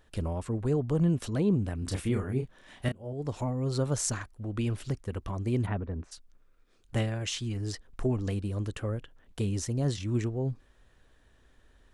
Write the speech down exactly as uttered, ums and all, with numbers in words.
can offer will but inflame them to fury, and all the horrors of a sack will be inflicted upon the inhabitants. There she is, poor lady on the turret, gazing as usual.